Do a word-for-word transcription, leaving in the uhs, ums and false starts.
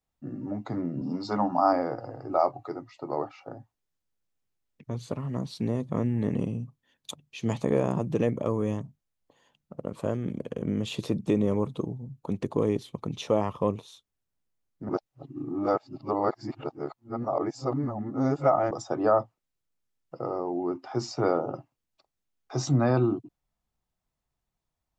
ممكن ينزلوا معايا يلعبوا كده، مش تبقى وحشة يعني. بس الصراحة أنا حاسس إن هي كمان يعني مش محتاجة حد لعب أوي يعني. أنا فاهم. مشيت الدنيا برضو، كنت كويس، ما كنتش واقع خالص. بس لا، في دلوقتي لما أو لسه هم دفاع سريعة. آه، وتحس تحس إن هي